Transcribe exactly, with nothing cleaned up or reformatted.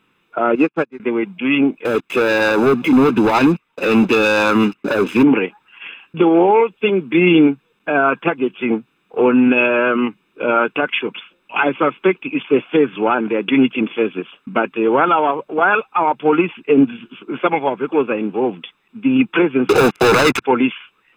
Uh, yesterday they were doing at uh, Ward, in Ward one and um, uh, Zimre. The whole thing being uh, targeting on um, uh, tuck shops. I suspect it's a phase one. They are doing it in phases. But uh, while our while our police and some of our vehicles are involved, the presence of the right police